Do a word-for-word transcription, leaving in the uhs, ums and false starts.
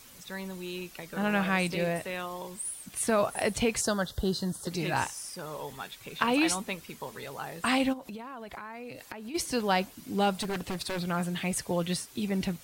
during the week. I go I don't to know how you do it. Sales. So it takes so much patience to it do takes that. So much patience. I, used, I don't think people realize. I don't. Yeah. Like I, I used to like love to go to thrift stores when I was in high school, just even to